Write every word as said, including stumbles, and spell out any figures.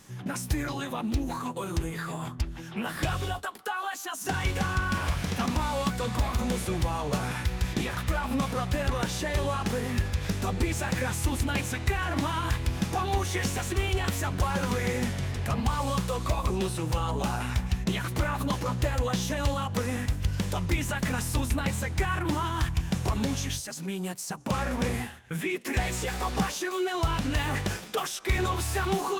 Настирлива муха, ой лихо, нахабно топталася зайда, та мало того глузувала, як вправно протерла ще й лапи. Тобі за красу знай це карма, помучишся, зміняться барви. Та мало того глузувала, як вправно протерла ще й лапи. Тобі за красу знай це карма, помучишся, зміняться барви. Вітрець, як побачив неладне, тож кинувся муху